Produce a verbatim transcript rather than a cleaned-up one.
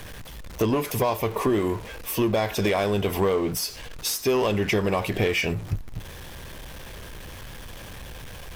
The Luftwaffe crew flew back to the island of Rhodes, still under German occupation.